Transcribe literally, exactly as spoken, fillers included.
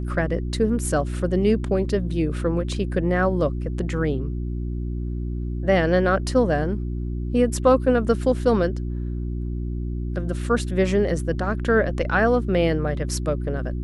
credit to himself for the new point of view from which he could now look at the dream. Then, and not till then, he had spoken of the fulfillment of the first vision as the doctor at the Isle of Man might have spoken of it.